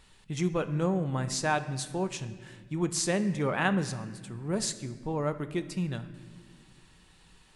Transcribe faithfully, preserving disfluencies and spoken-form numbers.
Did you but know my sad misfortune, you would send your Amazons to rescue poor Abricotina.